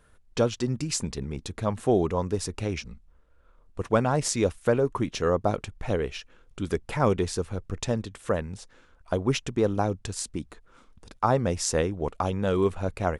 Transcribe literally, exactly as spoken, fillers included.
judged indecent in me to come forward on this occasion. But when I see a fellow creature about to perish through the cowardice of her pretended friends, I wish to be allowed to speak, that I may say what I know of her character.